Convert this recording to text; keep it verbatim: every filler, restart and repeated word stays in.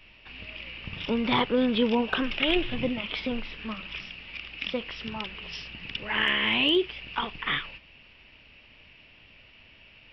And that means you won't complain for the next six months. Six months. Right? Oh, ow.